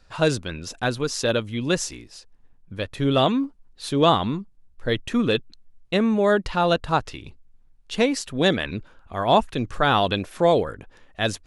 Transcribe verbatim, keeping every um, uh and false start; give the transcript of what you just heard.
husbands, as was said of Ulysses, vetulam suam praetulit immortalitati. Chaste women are often proud and froward, as